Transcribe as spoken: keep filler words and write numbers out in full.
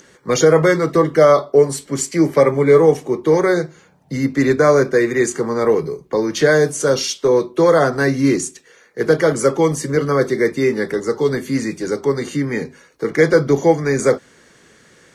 Моше Рабейну только он спустил формулировку Торы и передал это еврейскому народу. Получается, что Тора, она есть. Это как закон всемирного тяготения, как законы физики, законы химии. Только это духовный закон.